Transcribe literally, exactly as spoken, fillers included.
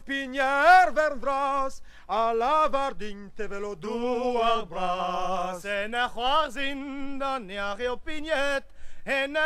Pinier verdras, a la vardinte velo dual bras. En a choarzin dan ja heel pignet, en